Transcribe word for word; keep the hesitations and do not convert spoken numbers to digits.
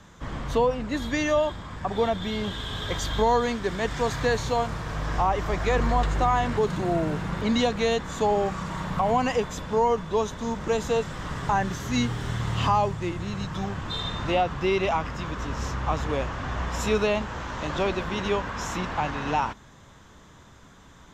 So in this video, I'm gonna be exploring the metro station. Uh, if I get much time, go to India Gate. So I want to explore those two places and see how they really do their daily activities as well. See you then. Enjoy the video, sit and relax.